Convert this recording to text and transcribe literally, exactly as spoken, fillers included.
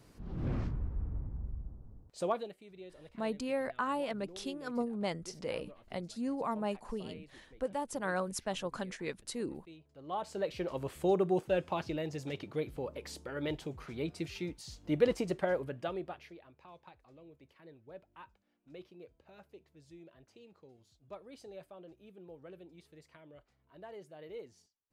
So I've done a few videos on the My dear, I am a king among men today, and you are my queen, but that's in our own special country of two. The large selection of affordable third-party lenses make it great for experimental creative shoots. The ability to pair it with a dummy battery and power pack along with the Canon web app, making it perfect for Zoom and team calls. But recently I found an even more relevant use for this camera, and that is that it is